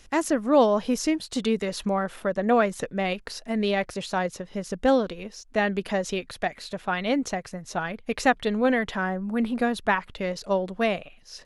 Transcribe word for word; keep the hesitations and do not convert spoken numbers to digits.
As a rule, he seems to do this more for the noise it makes and the exercise of his abilities than because he expects to find insects inside, except in wintertime when he goes back to his old ways.